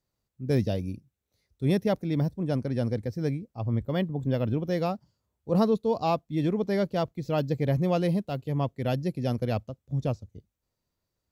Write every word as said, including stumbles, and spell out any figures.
दे जाएगी। तो ये थी आपके लिए महत्वपूर्ण जानकारी। जानकारी कैसी लगी आप हमें कमेंट बॉक्स में जाकर जरूर बताइएगा। और हाँ दोस्तों, आप ये जरूर बताइएगा कि आप किस राज्य के रहने वाले हैं, ताकि हम आपके राज्य की जानकारी आप तक पहुँचा सकें।